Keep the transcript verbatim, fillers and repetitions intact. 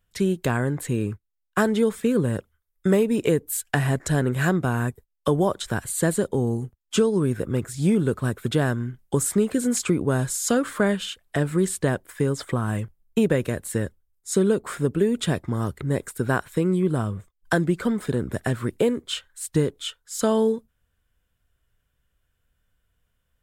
guarantee. And you'll feel it. Maybe it's a head-turning handbag, a watch that says it all, jewelry that makes you look like the gem, or sneakers and streetwear so fresh every step feels fly. eBay gets it. So look for the blue check mark next to that thing you love and be confident that every inch, stitch, sole,